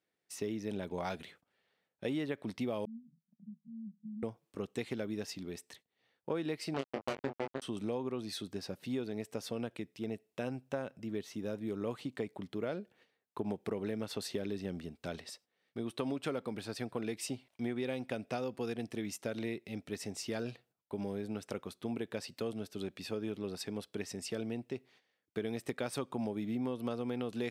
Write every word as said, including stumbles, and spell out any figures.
seis en Lago Agrio. Ahí ella cultiva oro, protege la vida silvestre. Hoy Lexi nos comparte sus logros y sus desafíos en esta zona que tiene tanta diversidad biológica y cultural como problemas sociales y ambientales. Me gustó mucho la conversación con Lexi. Me hubiera encantado poder entrevistarle en presencial, como es nuestra costumbre. Casi todos nuestros episodios los hacemos presencialmente, pero en este caso, como vivimos más o menos lejos